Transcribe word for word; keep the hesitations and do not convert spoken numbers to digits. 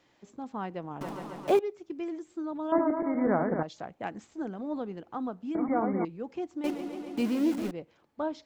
fayda var. Elbette ki belirli sınırlamalar getirilir arkadaşlar. Yani sınırlama olabilir ama bir canlıyı yok etmek dediğimiz gibi başka